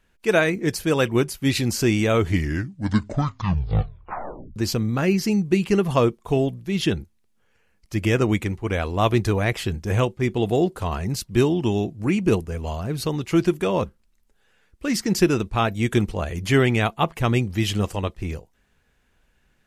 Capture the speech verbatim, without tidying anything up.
G'day, it's Phil Edwards, Vision C E O here with a quick this amazing beacon of hope called Vision. Together we can put our love into action to help people of all kinds build or rebuild their lives on the truth of God. Please consider the part you can play during our upcoming Vision-a-thon appeal.